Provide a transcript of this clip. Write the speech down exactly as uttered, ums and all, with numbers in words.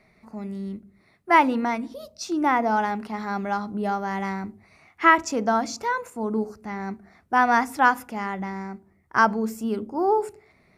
کنیم. ولی من هیچی ندارم که همراه بیاورم. هرچه داشتم فروختم و مصرف کردم. ابوسیر گفت